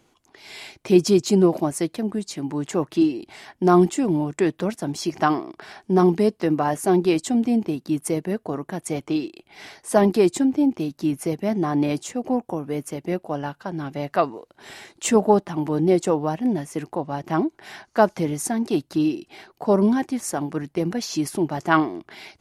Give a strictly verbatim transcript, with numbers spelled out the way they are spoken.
대지 진호 관세 경구 전부 조기 낭주ngo 저 돌점식당 낭배 뜸바 상계 춤딘대기 제배 고르카 제디 상계 춤딘대기 제배 나네 최고 골배 제배 골라카 나베가 최고 당보 내조 와른 나슬 고바당 갑테르 상계기 코르나티 상부르 템바 시숭바당